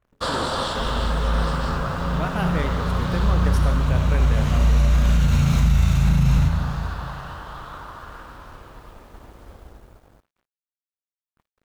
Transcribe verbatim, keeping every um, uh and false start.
Vähän heikosti, et en oikeastaan mitään trendejä nauta.